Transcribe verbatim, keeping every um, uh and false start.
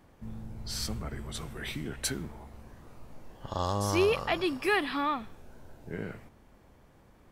Somebody was over here too. Ah. See, I did good, huh? Yeah.